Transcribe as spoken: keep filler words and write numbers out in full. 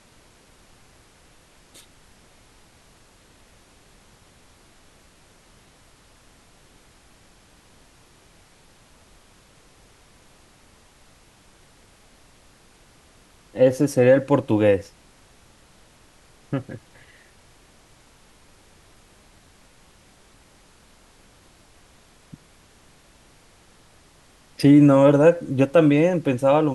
Ese sería el portugués. Sí, no, ¿verdad? Yo también pensaba lo